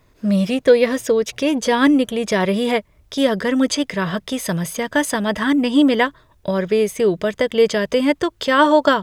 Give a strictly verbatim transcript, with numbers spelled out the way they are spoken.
मेरी तो यह सोच के जान निकली जा रही है कि अगर मुझे ग्राहक की समस्या का समाधान नहीं मिला और वे इसे ऊपर तक ले जाते हैं तो क्या होगा।